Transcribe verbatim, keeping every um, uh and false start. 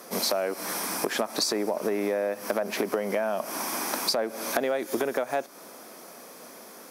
And so we shall have to see what they uh, eventually bring out. So anyway, we're going to go ahead.